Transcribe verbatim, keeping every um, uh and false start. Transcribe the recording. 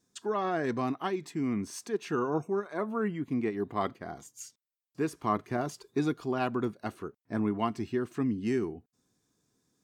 Subscribe on iTunes, Stitcher, or wherever you can get your podcasts. This podcast is a collaborative effort, and we want to hear from you.